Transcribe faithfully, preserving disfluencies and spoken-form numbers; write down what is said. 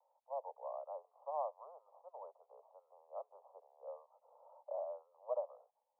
blah, blah, blah, and I saw runes similar to this in the Undercity of, uh, whatever.